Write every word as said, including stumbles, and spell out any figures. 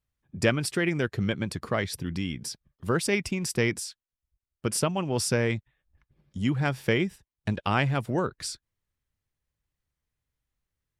demonstrating their commitment to Christ through deeds. Verse eighteen states, "But someone will say, 'You have faith, and I have works.'"